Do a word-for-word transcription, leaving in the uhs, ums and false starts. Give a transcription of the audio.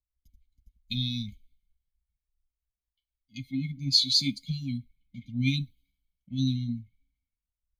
And if you look at this, you see its color at the red. Well, um,